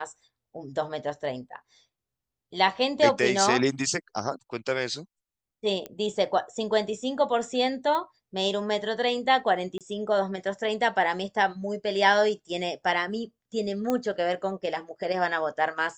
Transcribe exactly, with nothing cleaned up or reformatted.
un, dos metros treinta. La gente ¿Y te dice opinó, el índice? Ajá, cuéntame eso. sí, dice cua- cincuenta y cinco por ciento medir un metro treinta, cuarenta y cinco dos metros treinta. Para mí está muy peleado y tiene, para mí tiene mucho que ver con que las mujeres van a votar más